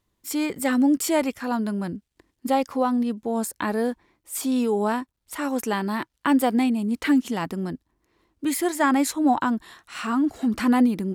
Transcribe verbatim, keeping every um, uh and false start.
से जामुं थियारि खालामदोंमोन, जायखौ आंनि बस आरो चि इ अ'आ साहस लाना आनजाद नायनायनि थांखि लादोंमोन। बिसोर जानाय समाव आं हां हमथाना नेदोंमोन।